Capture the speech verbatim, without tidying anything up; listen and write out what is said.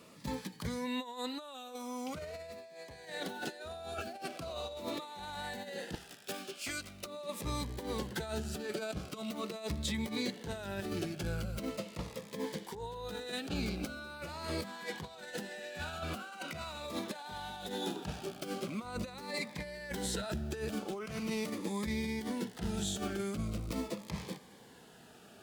雲の上まで俺とお前ひゅっと吹く風が友達みたいだ声にならない声で山が歌うまだいけるさって俺にウインクする